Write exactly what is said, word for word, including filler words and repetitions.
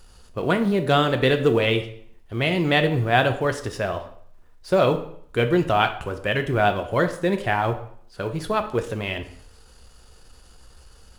But when he had gone a bit of the way, a man met him who had a horse to sell. So Gudbrand thought 'twas better to have a horse than a cow, so he swapped with the man.